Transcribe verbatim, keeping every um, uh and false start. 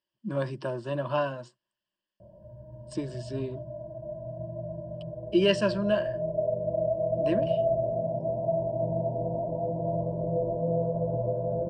Nuevecitas enojadas. Sí, sí, sí. Y esa es una... Dime.